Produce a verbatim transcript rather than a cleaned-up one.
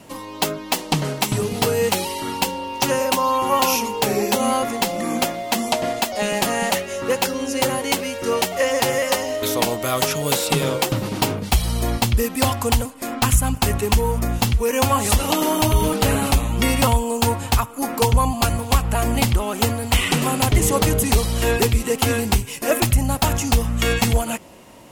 It's all about choice, yeah. Baby, I could know as I'm pretty more. Where am I? Slow down. Million, I could go one man, what I need, or in the man, this your beauty, baby, they're killing me. Everything about you, you wanna.